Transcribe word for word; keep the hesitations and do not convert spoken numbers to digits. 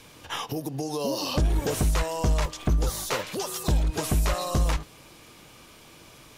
Ooga booga. What's up? What's up? What's up? What's up?